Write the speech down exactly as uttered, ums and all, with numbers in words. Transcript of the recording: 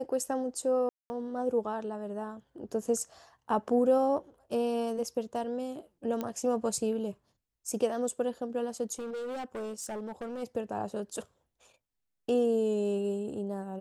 me cuesta mucho madrugar, la verdad. Entonces, apuro eh, despertarme lo máximo posible. Si quedamos, por ejemplo, a las ocho y media, pues a lo mejor me despierto a las ocho. Y, y nada,